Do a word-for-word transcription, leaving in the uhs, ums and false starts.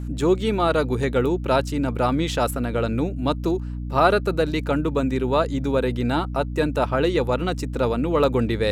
ಜೋಗೀಮಾರಾ ಗುಹೆಗಳು ಪ್ರಾಚೀನ ಬ್ರಾಹ್ಮಿ ಶಾಸನಗಳನ್ನು ಮತ್ತು ಭಾರತದಲ್ಲಿ ಕಂಡುಬಂದಿರುವ ಇದುವರೆಗಿನ ಅತ್ಯಂತ ಹಳೆಯ ವರ್ಣಚಿತ್ರವನ್ನು ಒಳಗೊಂಡಿವೆ.